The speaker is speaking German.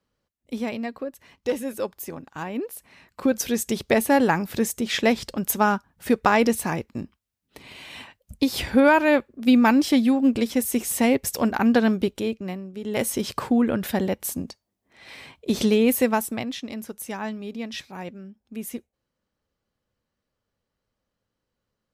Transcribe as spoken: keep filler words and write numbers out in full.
Ich erinnere kurz, das ist Option eins, kurzfristig besser, langfristig schlecht, und zwar für beide Seiten. Ich höre, wie manche Jugendliche sich selbst und anderen begegnen, wie lässig, cool und verletzend. Ich lese, was Menschen in sozialen Medien schreiben, wie sie